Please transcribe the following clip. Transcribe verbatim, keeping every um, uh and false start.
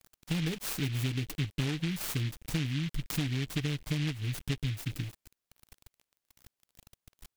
Comets exhibit a boldness and pain peculiar to their carnivorous propensity.